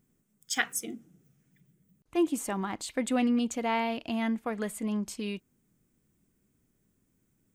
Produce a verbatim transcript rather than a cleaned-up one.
Chat soon. Thank you so much for joining me today and for listening to